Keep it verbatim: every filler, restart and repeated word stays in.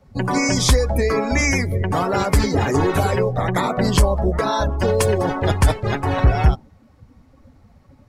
Qui j'étais libre dans la vie, ayo gayo, caca pigeon pour gâteau.